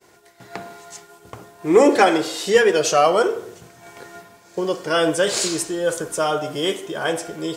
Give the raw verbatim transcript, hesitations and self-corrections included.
Nun kann ich hier wieder schauen. hundertdreiundsechzig ist die erste Zahl, die geht, die eins geht nicht.